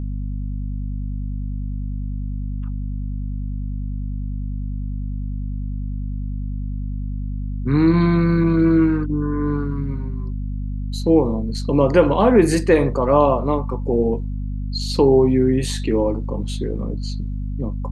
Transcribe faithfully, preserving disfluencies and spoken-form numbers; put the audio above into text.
うーん。そうなんですか。まあでもある時点からなんかこう、そういう意識はあるかもしれないですね。なんか